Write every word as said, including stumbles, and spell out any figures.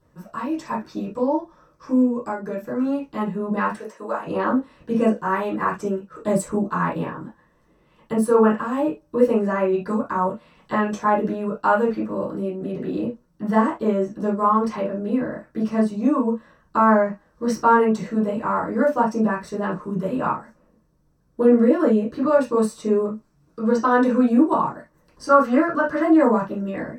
I attract people who are good for me and who match with who I am because I am acting as who I am. And so when I, with anxiety, go out and try to be what other people need me to be, that is the wrong type of mirror because you are responding to who they are. You're reflecting back to them who they are. When really, people are supposed to respond to who you are. So if you're, let's pretend you're a walking mirror.